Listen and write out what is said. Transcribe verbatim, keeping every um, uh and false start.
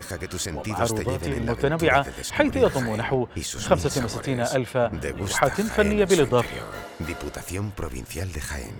متنوعة حيث يضم نحو خمسة وستين ألف لوحات فنية بالإضافة.